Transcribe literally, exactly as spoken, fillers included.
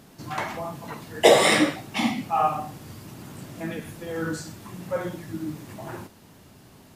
one public spirited. Um, and if there's anybody who